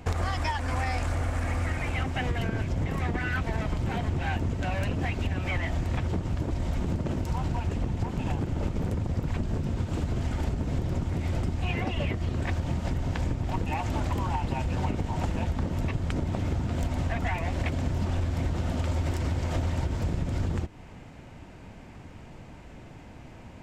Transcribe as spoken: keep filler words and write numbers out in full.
I got in the way. Helping them do arrival of the puddle bus, so it'll take you a minute. It is. Okay, I'll circle around out there waiting for you, okay? No problem.